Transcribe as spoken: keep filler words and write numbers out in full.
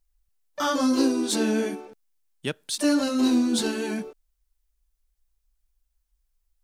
I'm a loser. Yep, still a loser.